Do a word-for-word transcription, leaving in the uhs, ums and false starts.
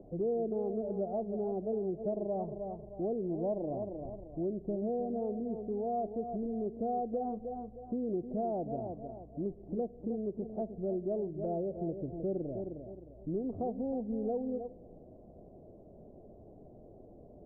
انتهينا بعضنا بالمسرة والمضرة، وانتهينا من سواتك من نكادة في نكادة، مشكلتك انك تحسب القلب بايت لك السر من خفوقي لو